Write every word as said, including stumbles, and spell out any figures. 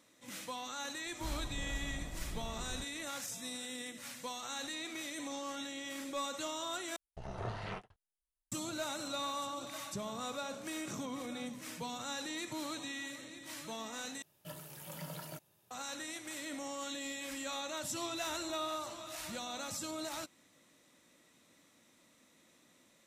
با علی بودی، با علی هستیم، با علی میمونیم، با دعای رسول الله تا ابد میخونیم. با علی بودی، با علی با علی میمونیم. یا رسول الله، یا رسول الله.